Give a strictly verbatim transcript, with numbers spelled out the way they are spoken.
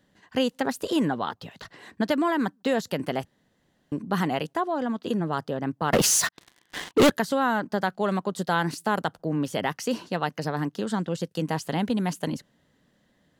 riittävästi innovaatioita. No te molemmat työskentelette vähän eri tavoilla, mutta innovaatioiden parissa. Ilkka, sua tätä kuulemma kutsutaan startup-kummisedäksi, ja vaikka sä vähän kiusaantuisitkin tästä lempinimestä, niin